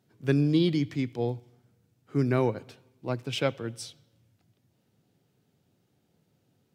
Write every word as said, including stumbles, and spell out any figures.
the needy people who know it, like the shepherds.